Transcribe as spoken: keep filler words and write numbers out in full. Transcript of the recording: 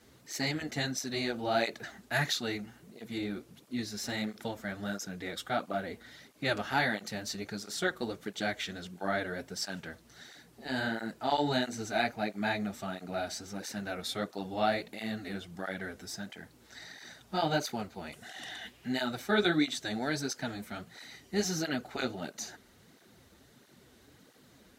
Same intensity of light. Actually, if you use the same full-frame lens in a D X crop body, you have a higher intensity because the circle of projection is brighter at the center. Uh, all lenses act like magnifying glasses. They send out a circle of light, and it is brighter at the center. Well, that's one point. Now, the further reach thing, where is this coming from? This is an equivalent.